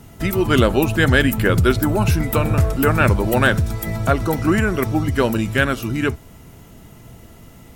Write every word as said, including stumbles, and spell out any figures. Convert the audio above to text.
De La Voz de América desde Washington, Leonardo Bonet. Al concluir en República Dominicana su gira